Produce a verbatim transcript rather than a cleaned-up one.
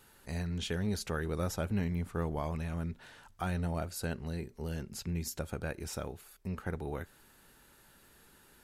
and sharing your story with us. I've known you for a while now, and I know I've certainly learned some new stuff about yourself. Incredible work.